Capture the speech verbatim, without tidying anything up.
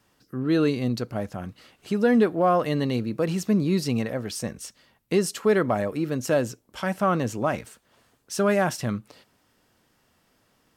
really into Python. He learned it while in the Navy, but he's been using it ever since. His Twitter bio even says, Python is life. So I asked him,